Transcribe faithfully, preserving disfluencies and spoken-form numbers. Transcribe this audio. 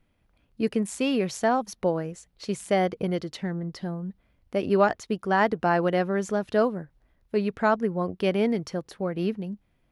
"You can see yourselves, boys," she said in a determined tone, "that you ought to be glad to buy whatever is left over, for you probably won't get in until toward evening.